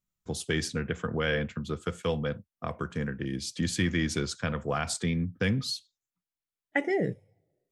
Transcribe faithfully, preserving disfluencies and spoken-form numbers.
space in a different way in terms of fulfillment opportunities. Do you see these as kind of lasting things? I do.